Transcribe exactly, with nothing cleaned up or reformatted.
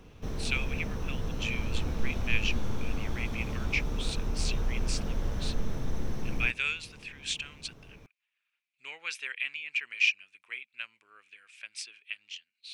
So he repelled the Jews in great measure by the Arabian archers and Syrian slingers, and by those that threw stones at them, nor was there any intermission of the great number of their offensive engines.